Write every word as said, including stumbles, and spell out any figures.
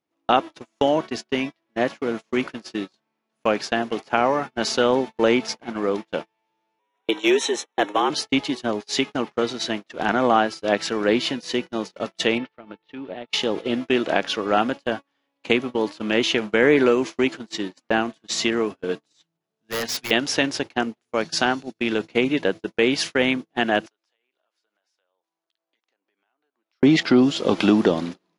up to four distinct natural frequencies, for example tower, nacelle, blades and rotor. It uses advanced digital signal processing to analyze the acceleration signals obtained from a two-axial inbuilt accelerometer capable to measure very low frequencies down to zero hertz. The S V M sensor can, for example, be located at the base frame and at the tail of the nacelle. It can be mounted with three screws or glued on.